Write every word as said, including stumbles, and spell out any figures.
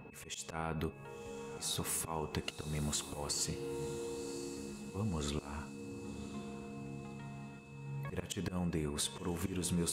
manifestado e só falta que tomemos posse. Vamos lá. Gratidão, Deus, por ouvir os meus